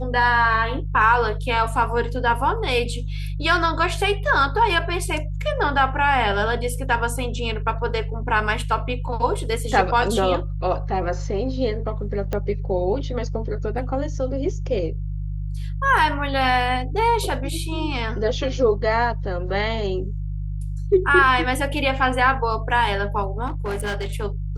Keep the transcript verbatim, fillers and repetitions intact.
da Impala, que é o favorito da Voneide. E eu não gostei tanto. Aí eu pensei, por que não dar pra ela? Ela disse que tava sem dinheiro pra poder comprar mais top coat desses de Tava, potinho. não, ó, tava sem dinheiro para comprar top coat, mas comprou toda a coleção do Risqué. Ai, mulher, deixa a bichinha. Deixa eu julgar também. Ai, mas eu queria fazer a boa pra ela com alguma coisa. Ela deixou